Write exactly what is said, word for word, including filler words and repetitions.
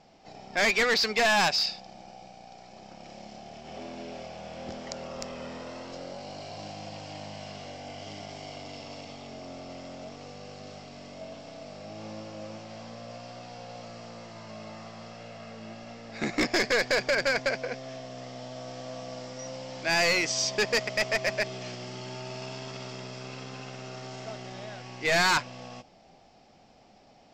Hey, give her some gas. Nice. Yeah.